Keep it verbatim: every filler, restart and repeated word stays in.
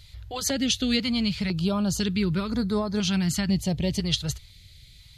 U sedištu Ujedinjenih regiona Srbije u Beogradu održana je sednica predsjedništva